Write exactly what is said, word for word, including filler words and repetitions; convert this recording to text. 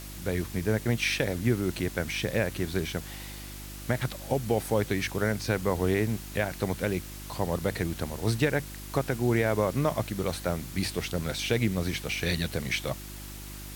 bejutni, de nekem nincs se jövőképem, se elképzelésem. Meg hát abban a fajta iskolarendszerben, ahol én jártam, ott elég hamar bekerültem a rossz gyerek kategóriába, na, akiből aztán biztos nem lesz se gimnazista, se egyetemista.